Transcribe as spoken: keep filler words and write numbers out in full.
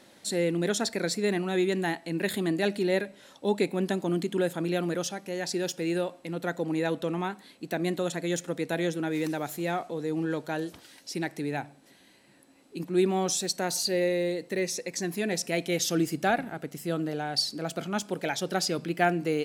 eh, numerosas que residen en una vivienda en régimen de alquiler o que cuentan con un título de familia numerosa que haya sido expedido en otra comunidad autónoma, y también todos aquellos propietarios de una vivienda vacía o de un local sin actividad. Incluimos estas eh, tres exenciones que hay que solicitar a petición de las, de las personas, porque las otras se aplican de